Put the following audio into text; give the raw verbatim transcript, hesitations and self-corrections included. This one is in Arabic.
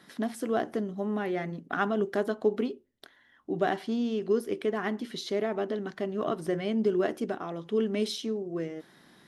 في نفس الوقت إن هُم يعني عملوا كذا كوبري، وبقى في جزء كده عندي في الشارع بدل ما كان يُقف زمان دلوقتي بقى على طول ماشي و